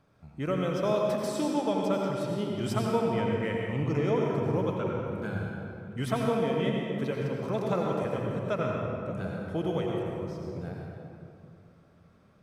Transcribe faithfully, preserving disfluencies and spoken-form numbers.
이러면서 특수부 검사 출신이 유상범 의원에게 안 그래요? 이렇게 물어봤다는 거예요. 네. 유상범 의원이 그 자리에서 그렇다라고 대답을 했다라는 네. 보도가 이렇게 나왔습니다. 네.